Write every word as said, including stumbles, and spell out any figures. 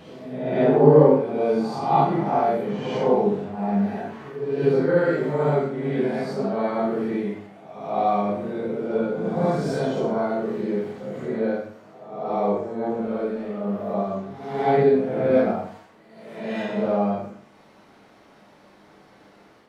and the world does occupy and show on that. There's a very, you want to read an excellent biography, uh, the, the, the quintessential biography of Frida, uh, a woman by the name of um, Haydn Pereira. And uh,